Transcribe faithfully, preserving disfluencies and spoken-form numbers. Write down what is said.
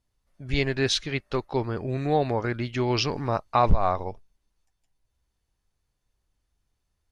Viene descritto come un uomo religioso ma avaro.